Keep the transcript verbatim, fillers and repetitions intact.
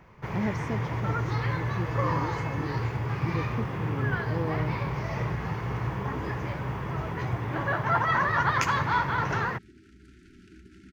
I have such pets with people in this house. Either cooking or